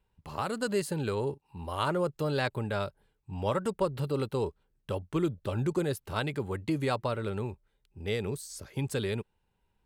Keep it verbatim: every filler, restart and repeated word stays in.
భారతదేశంలో మానవత్వం లేకుండా, మొరటు పద్ధతులతో డబ్బులు దండుకునే స్థానిక వడ్డీ వ్యాపారులను నేను సహించలేను.